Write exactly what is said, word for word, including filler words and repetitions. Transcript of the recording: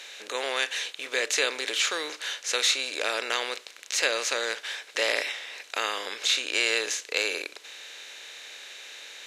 going. You better tell me the truth. So she, uh, Noma tells her that um, she is a